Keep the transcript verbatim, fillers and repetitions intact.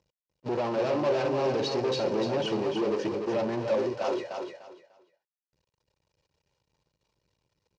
Durant l'edat moderna, el destí de Sardenya s'uniria definitivament al d'Itàlia.